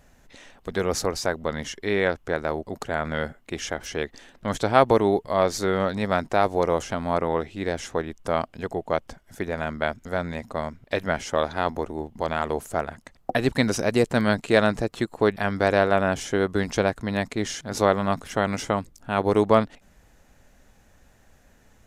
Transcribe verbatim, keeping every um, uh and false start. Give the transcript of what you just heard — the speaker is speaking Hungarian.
vagy Oroszországban is él, például ukrán kisebbség. Na most a háború az nyilván távolról sem arról híres, hogy itt a jogokat figyelembe vennék a egymással háborúban álló felek. Egyébként az egyértelműen kijelenthetjük, hogy emberellenes bűncselekmények is zajlanak sajnos a háborúban.